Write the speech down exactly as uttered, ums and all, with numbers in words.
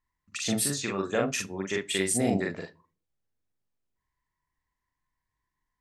Biçimsiz cıvıldayan çubuğu cep çeyizine indirdi.